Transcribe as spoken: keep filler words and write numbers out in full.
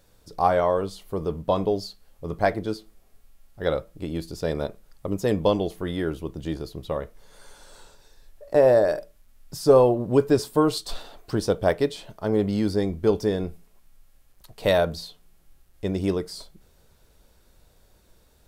I Rs for the bundles of the packages. I gotta get used to saying that. I've been saying bundles for years with the G system, sorry. Uh, so with this first preset package, I'm going to be using built-in cabs in the Helix.